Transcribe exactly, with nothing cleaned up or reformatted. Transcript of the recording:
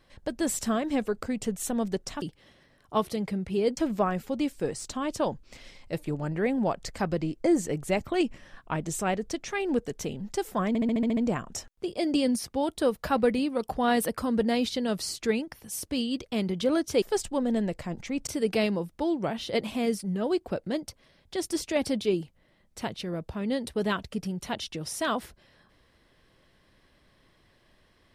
but this time have recruited some of the toughest, often compared to vie for their first title. If you're wondering what kabaddi is exactly, I decided to train with the team to find out. The Indian sport of kabaddi requires a combination of strength, speed and agility. First woman in the country to the game of bull rush, it has no equipment, just a strategy. Touch your opponent without getting touched yourself.